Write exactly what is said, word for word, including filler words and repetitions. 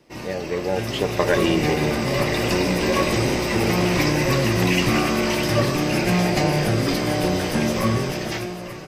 Yan, ganyan ko siya pakainin.